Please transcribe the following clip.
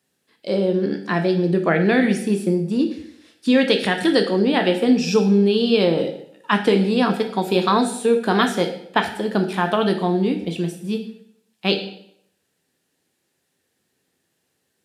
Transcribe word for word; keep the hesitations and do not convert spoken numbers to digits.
euh, avec mes deux partners, Lucie et Cindy, qui, eux, étaient créatrices de contenu, avaient fait une journée euh, atelier, en fait, conférence sur comment se partir comme créateur de contenu. Et je me suis dit, hey,